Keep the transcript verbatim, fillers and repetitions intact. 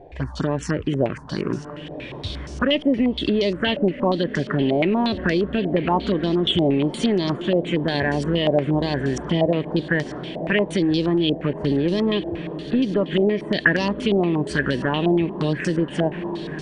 katastrofe izostaju. Preciznih i egzaktnih podataka nema, pa ipak debata u današnjoj emisiji nastojeći da razvije raznorazne stereotipe, precenjivanja i podcenjivanja i doprinese racionalnom sagledavanju posledica